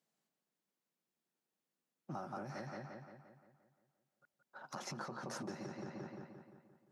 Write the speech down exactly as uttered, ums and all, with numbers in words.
아, 그래? 아닌 것 같은데.